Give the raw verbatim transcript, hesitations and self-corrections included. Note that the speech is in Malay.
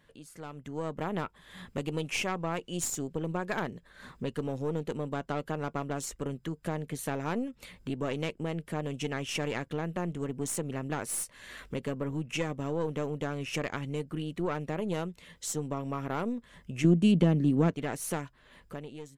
Islam dua beranak bagi mencabar isu perlembagaan. Mereka mohon untuk membatalkan lapan belas peruntukan kesalahan di bawah enactment Kanun Jenayah Syariah Kelantan dua ribu sembilan belas. Mereka berhujah bahawa undang-undang syariah negeri itu antaranya sumbang mahram, judi dan liwat tidak sah kerana ia